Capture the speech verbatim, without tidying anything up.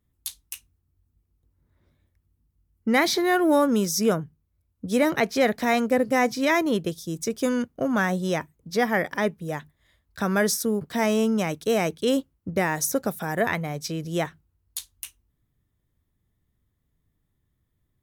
National War Museum gidan ajiyar kayan gargajiya ne da ke cikin Umuahia, jihar Abia, kamar su kayan yaƙe-yaƙe da suka faru a Najeriya.